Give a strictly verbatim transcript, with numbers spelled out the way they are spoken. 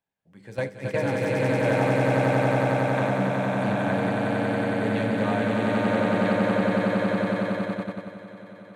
Because I, again, I think that, um, you know, when young guy,